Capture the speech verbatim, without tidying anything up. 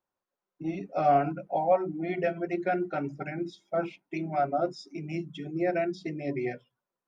He earned all Mid-American Conference First Team honors in his junior and senior year.